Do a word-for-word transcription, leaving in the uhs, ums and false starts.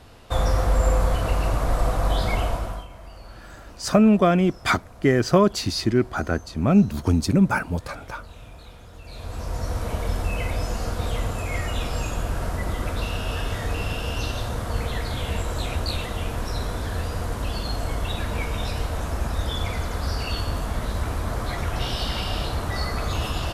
선관이 밖에서 지시를 받았지만 누군지는 말 못한다.